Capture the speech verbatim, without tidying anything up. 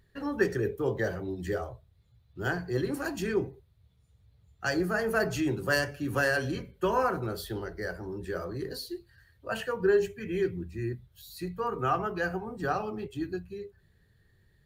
Ele não decretou guerra mundial, né? Ele invadiu. Aí vai invadindo, vai aqui, vai ali, torna-se uma guerra mundial. E esse, eu acho que é o grande perigo, de se tornar uma guerra mundial à medida que